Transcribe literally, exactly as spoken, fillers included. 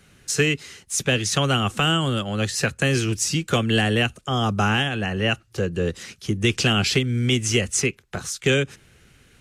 sais, disparition d'enfants, on, on a certains outils comme l'alerte Amber, l'alerte de qui est déclenchée médiatique parce que